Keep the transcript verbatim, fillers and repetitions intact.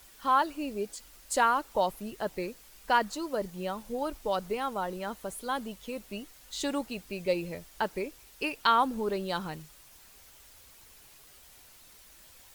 ਹਾਲ ਹੀ ਵਿੱਚ ਚਾਹ, ਕੌਫੀ ਅਤੇ ਕਾਜੂ ਵਰਗੀਆਂ ਹੋਰ ਪੌਦਿਆਂ ਵਾਲੀਆਂ ਫ਼ਸਲਾਂ ਦੀ ਖੇਤੀ ਸ਼ੁਰੂ ਕੀਤੀ ਗਈ ਹੈ ਅਤੇ ਇਹ ਆਮ ਹੋ ਰਹੀਆਂ ਹਨ।